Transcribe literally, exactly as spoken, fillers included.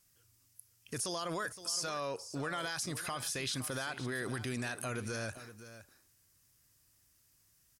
It's a lot of work. Lot of so, work. so we're not asking we're for compensation for that. We're we're doing that out of the